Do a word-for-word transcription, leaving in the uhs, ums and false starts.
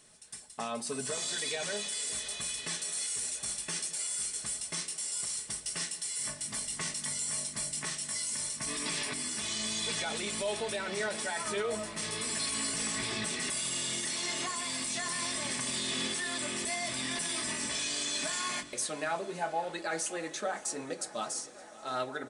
Um, so the drums are together. We've got lead vocal down here on track two. So now that we have all the isolated tracks in Mixbus, uh, we're going to